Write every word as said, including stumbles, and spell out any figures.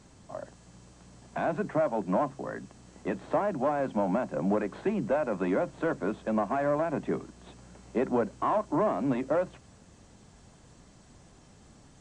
As it traveled northward, its sidewise momentum would exceed that of the Earth's surface in the higher latitudes. It would outrun the Earth's